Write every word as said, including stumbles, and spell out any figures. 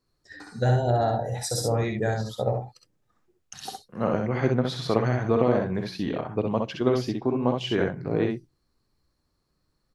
ده إحساس رهيب يعني بصراحة. آه، الواحد نفسه صراحة يحضرها، يعني نفسي أحضر ماتش كده، بس يكون ماتش يعني اللي هو إيه،